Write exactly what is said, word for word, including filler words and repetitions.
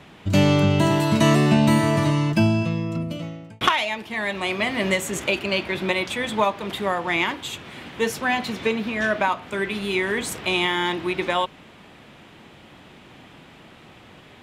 Hi, I'm Karen Lehman and this is Achin Acres Miniatures. Welcome to our ranch. This ranch has been here about thirty years and we developed